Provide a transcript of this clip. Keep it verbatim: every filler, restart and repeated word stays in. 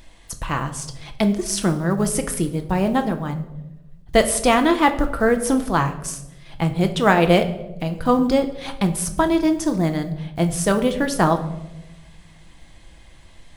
passed, and this rumor was succeeded by another one, that Stana had procured some flax, and had dried it, and combed it, and spun it into linen, and sewed it herself,